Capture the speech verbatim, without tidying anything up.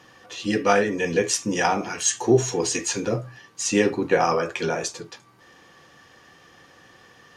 Hierbei in den letzten Jahren als Ko-Vorsitzender sehr gute Arbeit geleistet.